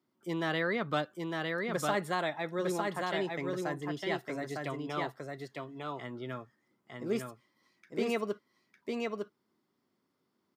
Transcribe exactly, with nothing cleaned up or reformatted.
in that area, but in that area. Besides but, that, I, I really won't touch that, anything I really besides won't touch an E T F because I just don't know. Because I just don't know. And you know, and at least you know, being least, able to, being able to.